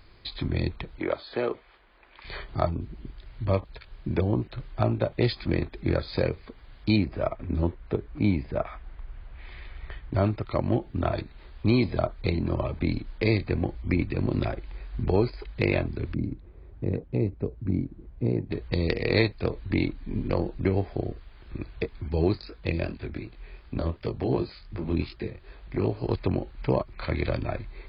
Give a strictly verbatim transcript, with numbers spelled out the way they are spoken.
estimate yourself. And, but don't underestimate yourself either, not either. なんとかもない。Neither A nor B. A でも B でもない。Both A and B. A と B。A で A と B の両方。Both A and B. Not both 部分して両方ともとは限らない。